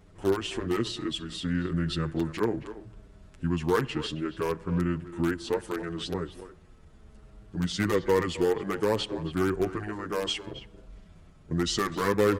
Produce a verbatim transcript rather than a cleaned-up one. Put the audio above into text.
First from this is we see an example of Job. He was righteous, and yet God permitted great suffering in his life. And we see that thought as well in the gospel, in the very opening of the gospel. When they said, Rabbi,